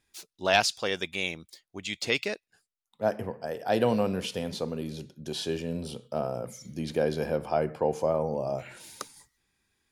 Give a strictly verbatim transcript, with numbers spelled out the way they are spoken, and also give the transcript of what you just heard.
last play of the game. Would you take it? I, I don't understand some of these decisions. Uh, these guys that have high profile, uh,